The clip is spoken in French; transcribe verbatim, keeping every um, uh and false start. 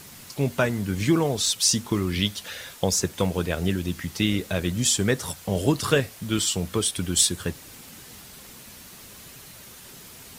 campagne de violence psychologique. En septembre dernier, le député avait dû se mettre en retrait de son poste de secrétaire.